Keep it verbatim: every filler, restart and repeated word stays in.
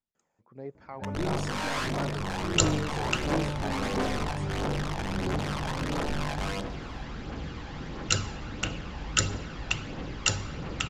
gwneud pawb yn